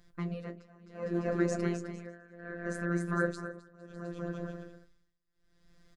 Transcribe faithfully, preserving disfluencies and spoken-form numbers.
I needed to do my staying here as the reverse.